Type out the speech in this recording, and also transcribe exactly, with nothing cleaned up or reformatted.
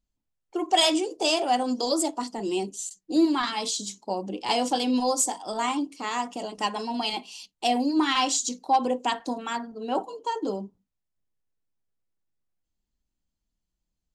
Pro prédio inteiro, eram doze apartamentos, uma haste de cobre. Aí eu falei, moça, lá em casa, que era na casa da mamãe, né? É uma haste de cobre pra tomada do meu computador.